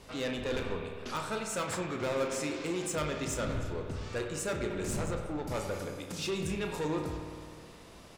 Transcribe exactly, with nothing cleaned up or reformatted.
იანი ტელეფონი, ახალი Samsung Galaxy A thirteen-ის სანაცვლოდ და ისარგებლე საზაფხულო ფასდაკლებით. შეიძინე მხოლოდ